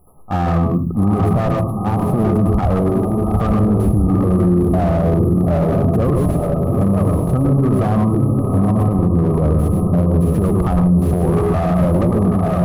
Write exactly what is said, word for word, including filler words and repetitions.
Um, we assess active type turning to a, a, a ghost, and then turn into a zombie, and then turn into a ghost, and it's still time for uh,